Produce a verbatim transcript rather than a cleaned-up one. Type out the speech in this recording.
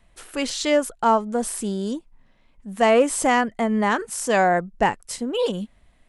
fishes of the sea, they sent an answer back to me.